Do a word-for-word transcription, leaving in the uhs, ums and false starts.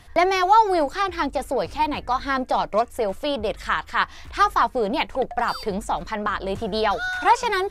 และแม้ว่าวิวข้างทางจะสวยแค่ไหนก็ห้ามจอดรถเซลฟี่เด็ดขาดค่ะถ้าฝ่าฝืนเนี่ยถูกปรับถึง สองพัน บาทเลยทีเดียวเพราะฉะนั้น